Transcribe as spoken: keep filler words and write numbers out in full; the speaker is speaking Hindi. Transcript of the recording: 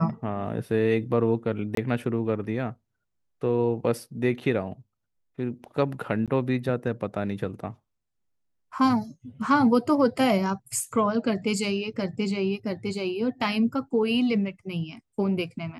हाँ, ऐसे एक बार वो कर देखना शुरू कर दिया तो बस देख ही रहा हूँ। फिर कब घंटों बीत जाते हैं पता नहीं चलता। हाँ हाँ, वो तो होता है। आप स्क्रॉल करते जाइए करते जाइए करते जाइए, और टाइम का कोई लिमिट नहीं है फोन देखने में।